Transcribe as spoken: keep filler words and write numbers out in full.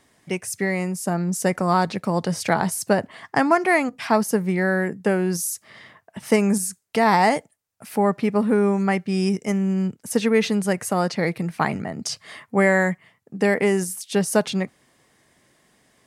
experience some psychological distress. But I'm wondering how severe those things get for people who might be in situations like solitary confinement, where there is just such an